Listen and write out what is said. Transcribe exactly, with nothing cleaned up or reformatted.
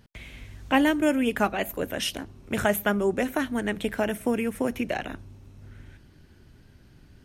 قلم را روی کاغذ گذاشتم. میخواستم به او بفهمانم که کار فوری و فوتی دارم.